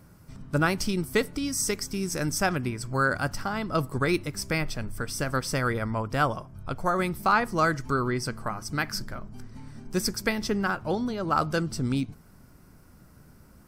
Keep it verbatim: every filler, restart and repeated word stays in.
The nineteen fifties, sixties, and seventies were a time of great expansion for Cerveceria Modelo, acquiring five large breweries across Mexico. This expansion not only allowed them to meet